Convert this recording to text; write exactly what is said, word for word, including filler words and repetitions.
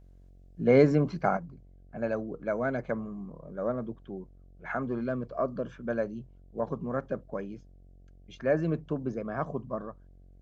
لازم تتعدل. انا لو لو انا كم لو انا دكتور الحمد لله متقدر في بلدي واخد مرتب كويس، مش لازم الطب زي ما هاخد بره.